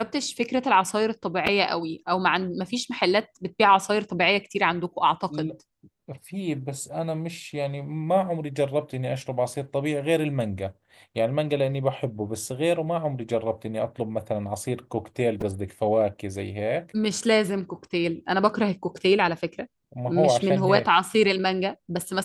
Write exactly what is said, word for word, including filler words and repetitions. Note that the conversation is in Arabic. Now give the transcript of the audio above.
جربتش فكرة العصاير الطبيعية قوي، او مع ما فيش محلات بتبيع عصاير طبيعية كتير عندكم لا، اعتقد. في، بس انا مش يعني ما عمري جربت اني اشرب عصير طبيعي غير المانجا. يعني المانجا لاني بحبه، بس غيره ما عمري جربت اني اطلب مثلا عصير كوكتيل، قصدك فواكه زي هيك. مش لازم كوكتيل، انا بكره الكوكتيل على فكرة. ما هو مش من عشان هواة هيك. عصير المانجا، بس